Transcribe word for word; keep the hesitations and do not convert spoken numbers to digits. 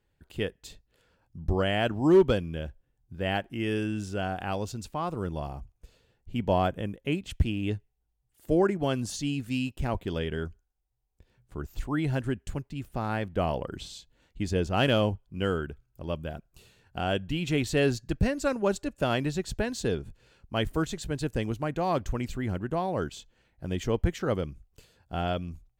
Kit. Brad Rubin, that is uh, Allison's father-in-law. He bought an H P forty-one C V calculator for three hundred twenty-five dollars. He says, I know, nerd. I love that. Uh, D J says, depends on what's defined as expensive. My first expensive thing was my dog, twenty-three hundred dollars. And they show a picture of him. Um,